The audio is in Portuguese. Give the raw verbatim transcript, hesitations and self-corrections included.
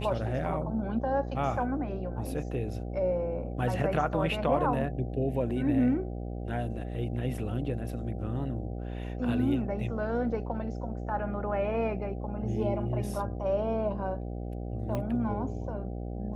Lógico, eles real. colocam muita ficção ah, no meio, mas... Com certeza. É, mas, mas retrata uma história, é né, do povo ali, uhum. né, na, na, na Islândia, né, se eu não me engano. Sim, ali, da Islândia, tem... e como eles conquistaram a Noruega, e como eles vieram para Inglaterra. Então, muito nossa... Bom.